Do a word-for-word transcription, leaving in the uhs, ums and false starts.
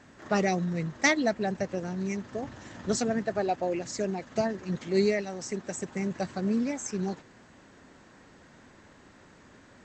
para aumentar la planta de tratamiento, no solamente para la población actual, incluida las doscientas setenta familias, sino